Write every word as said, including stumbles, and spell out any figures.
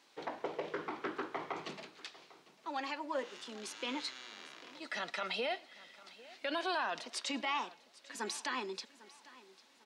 I want to have a word with you, Miss Bennett. You can't come here. You're not allowed. It's too bad, because I'm staying until...